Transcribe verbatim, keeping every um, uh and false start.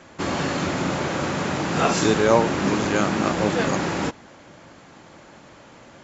сериал друзья на окко.